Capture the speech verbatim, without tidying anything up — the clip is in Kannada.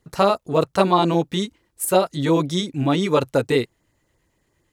ಥ ವರ್ತಮಾನೋಽಪಿ ಸ ಯೋಗೀ ಮಯಿ ವರ್ತತೇ।